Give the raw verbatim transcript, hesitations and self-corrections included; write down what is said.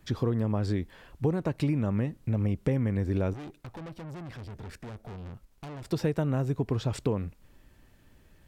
χρόνια μαζί. Μπορεί να τα κλείναμε, να με υπέμενε δηλαδή, ακόμα και αν δεν είχα γιατρευτεί ακόμα. Αλλά αυτό θα ήταν άδικο προς αυτόν.